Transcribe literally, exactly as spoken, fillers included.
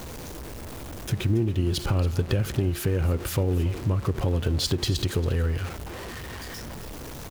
The community is part of the Daphne Fairhope Foley Micropolitan Statistical Area.